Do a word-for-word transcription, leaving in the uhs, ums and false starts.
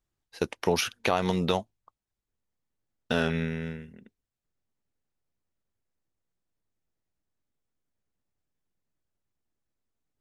Ça te plonge carrément dedans. Euh,